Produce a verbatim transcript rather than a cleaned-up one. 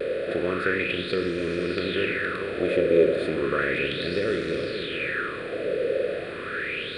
one thirty and thirty-one one hundred, we should be able to see the rising, and there you go.